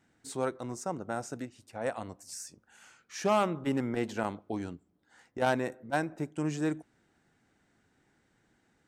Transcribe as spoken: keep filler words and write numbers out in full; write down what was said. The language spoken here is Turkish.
olarak anılsam da ben aslında bir hikaye anlatıcısıyım. Şu an benim mecram oyun. Yani ben teknolojileri